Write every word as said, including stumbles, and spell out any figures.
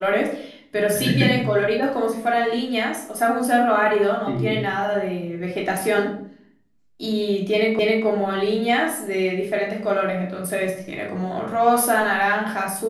colores, pero sí tienen coloridos como si fueran líneas, o sea, es un cerro árido, no tiene Sí. nada de vegetación y tiene, tiene como líneas de diferentes colores, entonces tiene como rosa, naranja, azul.